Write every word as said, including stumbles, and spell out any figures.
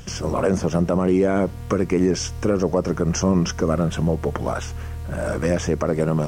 Lorenzo Santamaría per aquelles tres o quatre cançons que varen ser molt populars. Eh, ve a ser Para que no me